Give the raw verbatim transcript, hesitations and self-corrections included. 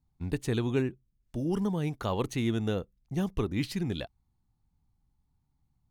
ന്റെ ചെലവുകൾ പൂർണ്ണമായും കവർ ചെയ്യുമെന്ന് ഞാൻ പ്രതീക്ഷിച്ചിരുന്നില്ല.